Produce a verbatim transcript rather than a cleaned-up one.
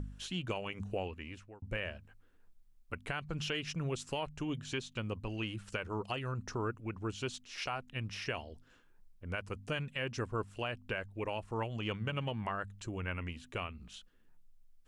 seagoing qualities were bad, but compensation was thought to exist in the belief that her iron turret would resist shot and shell, and that the thin edge of her flat deck would offer only a minimum mark to an enemy's guns.